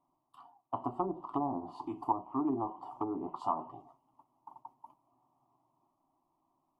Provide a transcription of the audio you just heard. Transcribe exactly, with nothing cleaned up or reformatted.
At the first glance, it was really not very exciting.